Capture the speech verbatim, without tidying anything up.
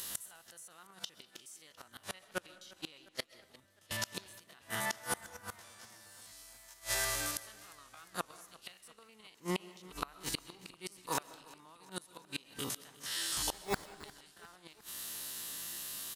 Salve salam čovjek iz Svjetlana Petrović i Aida Dedin. Istina. Centralna banka Bosne i Hercegovine neće platiti dug i rizikovati imovinu zbog vijeduta.